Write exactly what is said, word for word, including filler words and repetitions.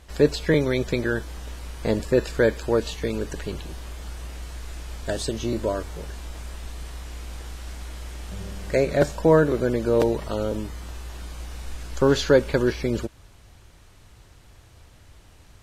fifth string ring finger and fifth fret fourth string with the pinky. That's a G bar chord. Okay, F chord, we're going to go um, first fret cover strings